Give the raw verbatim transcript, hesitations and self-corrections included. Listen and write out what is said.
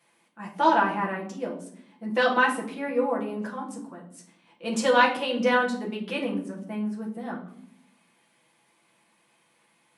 I thought I had ideals and felt my superiority in consequence, until I came down to the beginnings of things with them.